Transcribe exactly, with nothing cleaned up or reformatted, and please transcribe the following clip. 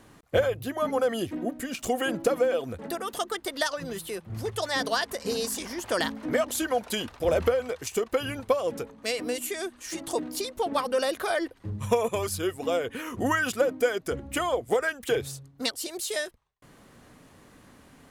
Eh, hey, dis-moi mon ami, où puis-je trouver une taverne? De l'autre côté de la rue, monsieur. Vous tournez à droite et c'est juste là. Merci mon petit, pour la peine, je te paye une pinte. Mais monsieur, je suis trop petit pour boire de l'alcool. Oh, c'est vrai. Où ai-je la tête? Tiens, voilà une pièce. Merci monsieur.